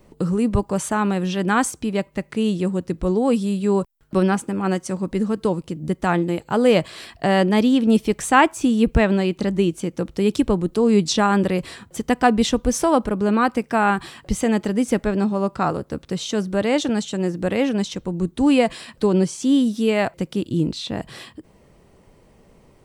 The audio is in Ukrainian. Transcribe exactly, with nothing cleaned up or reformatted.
глибоко саме вже наспів, як такий, його типологію, бо в нас немає на цього підготовки детальної, але е, на рівні фіксації певної традиції, тобто які побутують жанри, це така більш описова проблематика, пісенна традиція певного локалу, тобто що збережено, що не збережено, що побутує, то носій є, таке інше.